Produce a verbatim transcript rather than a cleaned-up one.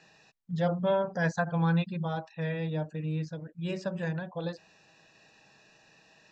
जब पैसा कमाने की बात है या फिर ये सब ये सब जो है ना कॉलेज